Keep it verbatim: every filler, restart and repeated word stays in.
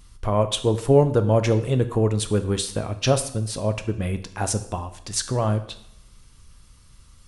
Parts will form the module in accordance with which the adjustments are to be made as above described.